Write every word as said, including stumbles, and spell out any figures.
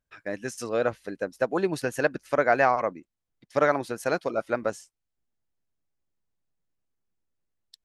كانت لسه صغيره في التمثيل. طب قول لي مسلسلات بتتفرج عليها عربي، بتتفرج على مسلسلات ولا افلام بس؟